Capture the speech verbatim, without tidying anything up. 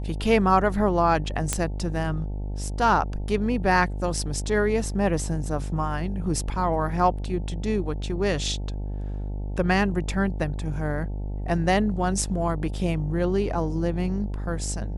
She came out of her lodge and said to them, "Stop, give me back those mysterious medicines of mine, whose power helped you to do what you wished." The man returned them to her, and then once more became really a living person.